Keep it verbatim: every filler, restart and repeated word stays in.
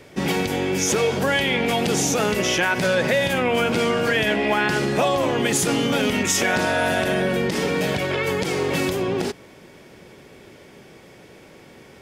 So bring on the sunshine, to hell with the red wine, pour me some moonshine.